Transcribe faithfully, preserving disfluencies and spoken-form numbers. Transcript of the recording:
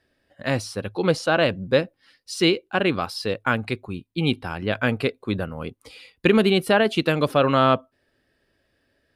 essere, come sarebbe se arrivasse anche qui in Italia, anche qui da noi. Prima di iniziare ci tengo a fare una